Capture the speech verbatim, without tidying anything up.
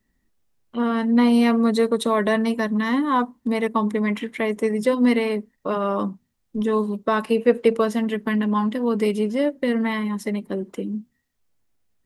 अ, नहीं, अब मुझे कुछ ऑर्डर नहीं करना है। आप मेरे कॉम्प्लीमेंट्री प्राइस दे दीजिए और मेरे अ, जो बाकी फिफ्टी परसेंट रिफंड अमाउंट है वो दे दीजिए, फिर मैं यहाँ से निकलती हूँ।